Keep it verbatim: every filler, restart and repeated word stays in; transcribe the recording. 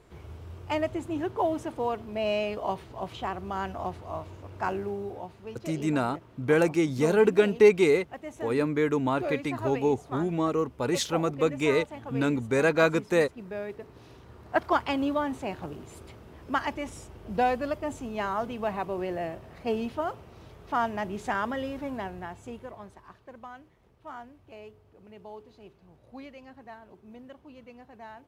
En het is niet gekozen voor mij of, of Sharman of, of Kallu of ಪ್ರತಿದಿನ ಬೆಳಗ್ಗೆ ಎರಡು ಗಂಟೆಗೆ Koyambedu marketing ಹೋಗೋ ಹೂ ಮಾರೋರ್ ಪರಿಶ್ರಮದ ಬಗ್ಗೆ ನಂಗೆ ಬೆರಗಾಗುತ್ತೆ. Het kon anyone zijn geweest. Maar het is duidelijk een signaal die we hebben willen geven van naar die samenleving, naar, naar zeker onze achterban. Van kijk, meneer Bouters heeft goede dingen gedaan, ook minder goede dingen gedaan.